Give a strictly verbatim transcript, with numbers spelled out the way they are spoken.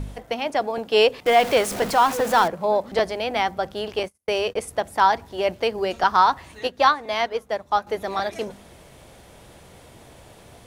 सकते हैं जब उनके क्रेडिट्स पचास हजार हो। जज ने नैब वकील के से इस्तफसार करते हुए कहा कि क्या नैब इस दरख्वास्त जमानत की